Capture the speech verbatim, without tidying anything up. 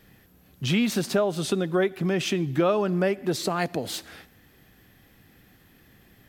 Jesus tells us in the Great Commission, go and make disciples.